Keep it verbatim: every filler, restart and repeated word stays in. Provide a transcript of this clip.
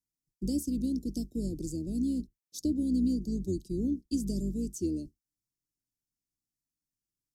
Дать ребенку такое образование, чтобы он имел глубокий ум и здоровое тело.